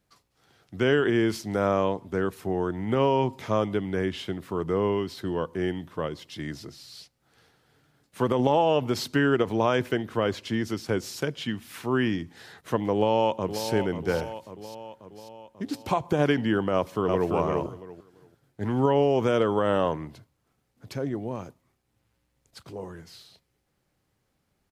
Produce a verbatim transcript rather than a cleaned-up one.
There is now, therefore, no condemnation for those who are in Christ Jesus. For the law of the Spirit of life in Christ Jesus has set you free from the law of law, sin and death. Law, law, law, you just pop that into your mouth for a little for while a little. and roll that around. I tell you what, it's glorious.